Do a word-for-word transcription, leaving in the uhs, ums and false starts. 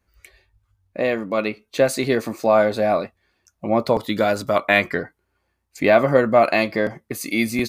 Hey everybody, Jesse here from Flyers Alley. I want to talk to you guys about Anchor. If you haven't heard about Anchor, it's the easiest